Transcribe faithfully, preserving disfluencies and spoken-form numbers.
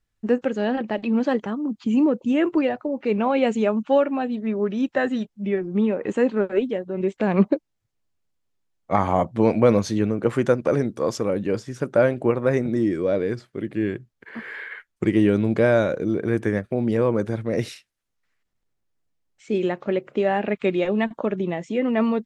personas a saltar y uno saltaba muchísimo tiempo y era como que no, y hacían formas y figuritas y Dios mío, esas rodillas, ¿dónde están? Ajá, bu- bueno, sí, yo nunca fui tan talentoso, la- yo sí saltaba en cuerdas individuales porque, porque yo nunca le, le tenía como miedo a meterme ahí. Sí, la colectiva requería una coordinación, una